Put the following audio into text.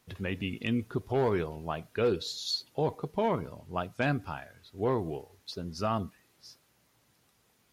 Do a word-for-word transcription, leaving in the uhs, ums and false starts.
may be incorporeal like ghosts, or corporeal like vampires, werewolves, and zombies.